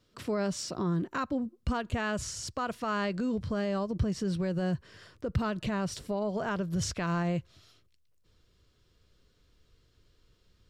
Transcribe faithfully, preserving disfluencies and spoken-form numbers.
for us on Apple Podcasts, Spotify, Google Play, all the places where the, the podcasts fall out of the sky.